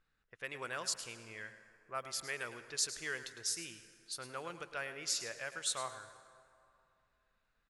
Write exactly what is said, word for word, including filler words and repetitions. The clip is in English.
If anyone else came near, Labismena would disappear into the sea, so no one but Dionysia ever saw her.